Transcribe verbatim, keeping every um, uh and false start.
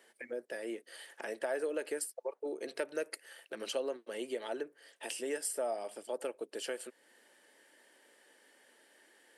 ما انت هي يعني انت عايز اقول لك يا اسطى برضه انت ابنك لما ان شاء الله لما هيجي يا معلم هتلاقيه يا اسطى في فتره كنت شايف